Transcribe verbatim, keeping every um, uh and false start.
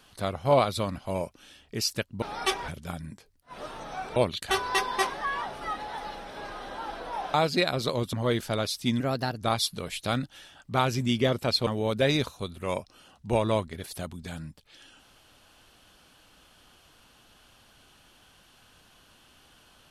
ترها از آنها استقبال کردند. بال کرد. بعضی از آزمهای فلسطین را در دست داشتند، بعضی دیگر تصاواده خود را بالا گرفته بودند.